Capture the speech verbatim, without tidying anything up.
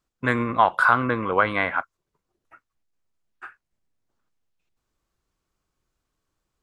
หนึ่งออกครั้งหนึ่งหรือว่ายังไงครับ